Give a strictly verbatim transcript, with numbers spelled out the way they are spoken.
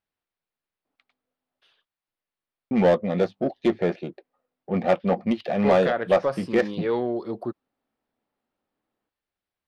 Morgen an das Buch gefesselt und hat noch nicht Pô, einmal cara, tipo was assim, gegessen. eu, eu curto